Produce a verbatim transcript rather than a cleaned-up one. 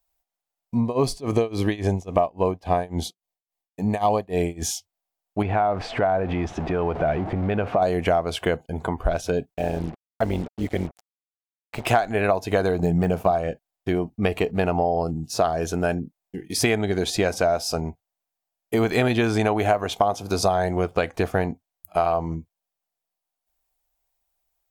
most of those reasons about load times, nowadays, we have strategies to deal with that. You can minify your JavaScript and compress it. And I mean, you can concatenate it all together and then minify it to make it minimal in size. And then you see them, look at their C S S. And it, with images, you know, we have responsive design with like different, um,